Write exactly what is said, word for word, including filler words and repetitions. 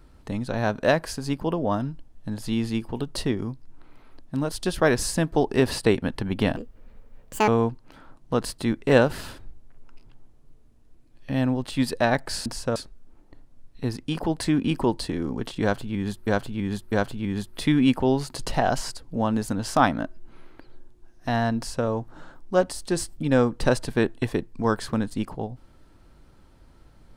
things. I have x is equal to one and z is equal to two. And let's just write a simple if statement to begin. So let's do if, and we'll choose x so is equal to equal to, which you have to use you have to use you have to use two equals to test. One is an assignment. And so let's just, you know, test if it if it works when it's equal.